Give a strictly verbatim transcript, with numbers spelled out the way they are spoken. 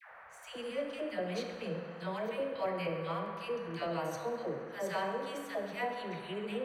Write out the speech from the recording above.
Syria के दमिश्क में नॉर्वे और डेनमार्क के दूतावासों को हजारों की संख्या की भीड़ ने